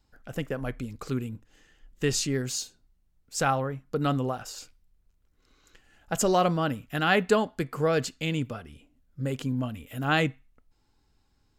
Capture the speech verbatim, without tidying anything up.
I think that might be including this year's salary, but nonetheless, that's a lot of money. And I don't begrudge anybody making money. And I